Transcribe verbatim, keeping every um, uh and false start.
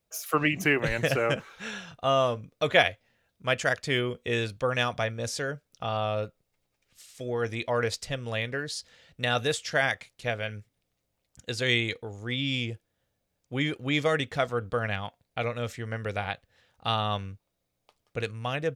for me too, man. So, um, okay. My track two is Burnout by Misser, uh, for the artist Tim Landers. Now this track, Kevin, is a re, we, we've already covered Burnout. I don't know if you remember that. Um, but it might've